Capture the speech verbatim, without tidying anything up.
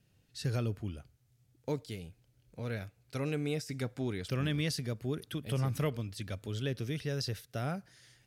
σε γαλοπούλα. Οκ, okay. Ωραία. Τρώνε μία Σιγκαπούρη. Τρώνε μία Σιγκαπούρη του, των ανθρώπων της Σιγκαπούρης. Λέει το δύο χιλιάδες επτά